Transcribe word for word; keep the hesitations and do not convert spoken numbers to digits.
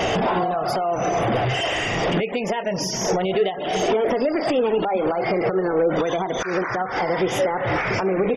You know, so big things happen when you do that. Yeah, have you ever seen anybody like him come in the league where they had to prove himself at every step? I mean, would you